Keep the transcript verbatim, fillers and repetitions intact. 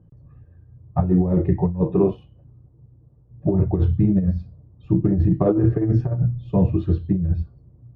Al igual que con otros puercoespines, su principal defensa son sus espinas.